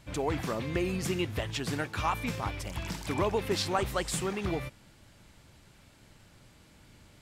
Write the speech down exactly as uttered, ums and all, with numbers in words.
story for amazing adventures in her coffee pot tank. The RoboFish lifelike swimming will